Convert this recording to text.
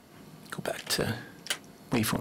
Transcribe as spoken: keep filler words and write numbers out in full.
Go back to waveform.